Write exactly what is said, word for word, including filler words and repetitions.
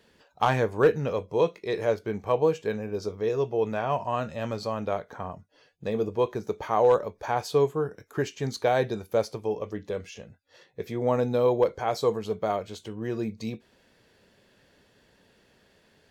I have written a book. It has been published and it is available now on Amazon dot com. The name of the book is The Power of Passover, A Christian's Guide to the Festival of Redemption. If you want to know what Passover is about, just a really deep